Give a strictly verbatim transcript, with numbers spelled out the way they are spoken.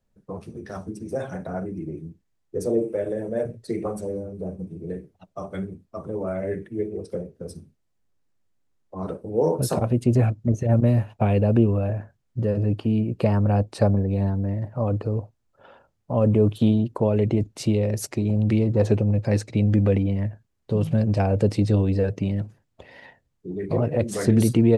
क्योंकि काफी चीजें हटा भी दी गई। जैसा लाइक पहले हमें थ्री पॉइंट फाइव जानने के लिए अपन अपने वायर्ड ये यूज करते थे और वो और सब। काफ़ी चीज़ें हटने से हमें फ़ायदा भी हुआ है। जैसे कि कैमरा अच्छा मिल गया है हमें, ऑडियो ऑडियो की क्वालिटी अच्छी है, स्क्रीन भी है, जैसे तुमने कहा स्क्रीन भी बड़ी है, तो उसमें ज़्यादातर चीज़ें हो ही जाती हैं। लेकिन और इन बड़े एक्सेसिबिलिटी भी